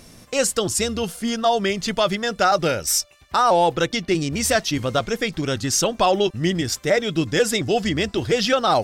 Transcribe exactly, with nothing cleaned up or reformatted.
estão sendo finalmente pavimentadas. A obra, que tem iniciativa da Prefeitura de São Paulo, Ministério do Desenvolvimento Regional